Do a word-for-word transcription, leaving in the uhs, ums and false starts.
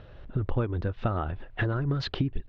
An appointment at five, and I must keep it.